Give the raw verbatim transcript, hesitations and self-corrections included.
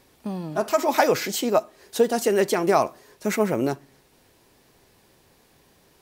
嗯，啊，他说还有十七个，所以他现在降调了。他说什么呢？